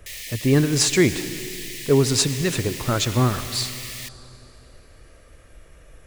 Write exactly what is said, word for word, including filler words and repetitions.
At the end of the street, there was a significant clash of arms.